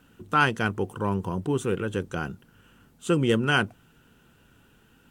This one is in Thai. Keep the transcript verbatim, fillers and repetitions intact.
ใต้การปกครองของผู้สำเร็จราชการซึ่งมีอำนาจ